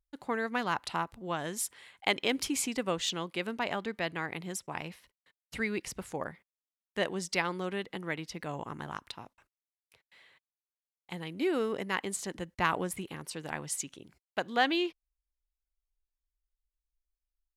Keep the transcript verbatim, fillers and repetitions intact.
the corner of my laptop was an M T C devotional given by Elder Bednar and his wife three weeks before that was downloaded and ready to go on my laptop. And I knew in that instant that that was the answer that I was seeking. But let me